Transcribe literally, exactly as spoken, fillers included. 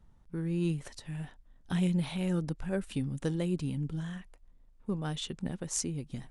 breathed her, I inhaled the perfume of the lady in black, whom I should never see again.